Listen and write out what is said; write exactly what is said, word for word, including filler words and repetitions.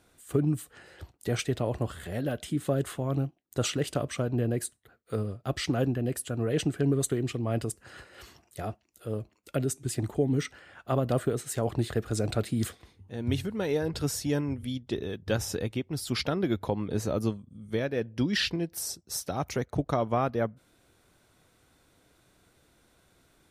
fünf, der steht da auch noch relativ weit vorne. Das schlechte Abschneiden der Next, äh, Abschneiden der Next Generation Filme, was du eben schon meintest, ja, äh, alles ein bisschen komisch, aber dafür ist es ja auch nicht repräsentativ. Äh, mich würde mal eher interessieren, wie d- das Ergebnis zustande gekommen ist. Also wer der Durchschnitts-Star Trek-Gucker war, der